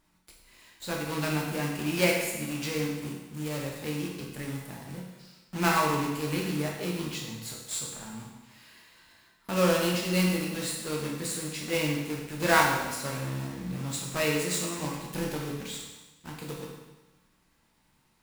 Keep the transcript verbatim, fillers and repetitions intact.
Sono stati condannati anche gli ex dirigenti di R F I e Trenitalia, Mauro Michele Elia e Vincenzo Soprano. Allora, l'incidente di questo, di questo incidente, il più grave della storia del nostro paese, sono morti trentadue persone, anche dopo